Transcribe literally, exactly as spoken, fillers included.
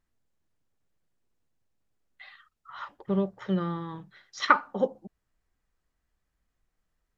그렇구나. 사, 어,